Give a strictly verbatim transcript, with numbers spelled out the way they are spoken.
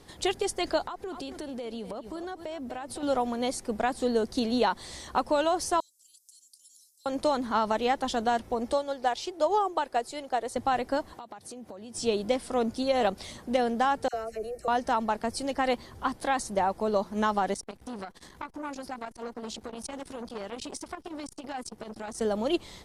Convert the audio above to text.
Cert este că a plutit în derivă până pe brațul românesc, brațul Chilia. Acolo s-a ponton, a avariat așadar pontonul, dar și două embarcațiuni care se pare că aparțin poliției de frontieră. De îndată a venit o altă embarcațiune care a tras de acolo nava respectivă. Acum a ajuns la fața locului și poliția de frontieră și se fac investigații pentru a se lămuri